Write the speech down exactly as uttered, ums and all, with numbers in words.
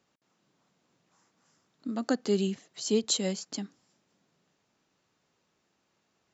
богатыри все части